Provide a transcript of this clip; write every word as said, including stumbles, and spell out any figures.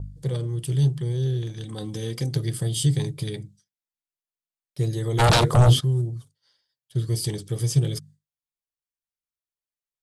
Pero dan mucho el ejemplo de- del man de Kentucky Fried Chicken, que, que él llegó a lograr como su, sus cuestiones profesionales